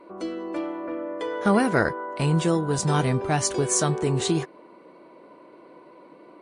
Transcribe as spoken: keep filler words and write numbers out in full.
However, Angel was not impressed with something she